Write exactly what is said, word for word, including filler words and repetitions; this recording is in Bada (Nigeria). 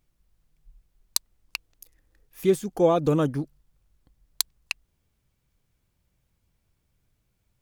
Fiesu koa dona ju.